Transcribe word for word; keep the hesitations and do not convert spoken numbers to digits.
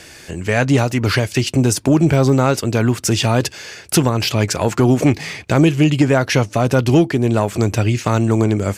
Verdi hat die Beschäftigten des Bodenpersonals und der Luftsicherheit zu Warnstreiks aufgerufen. Damit will die Gewerkschaft weiter Druck in den laufenden Tarifverhandlungen im öffentlichen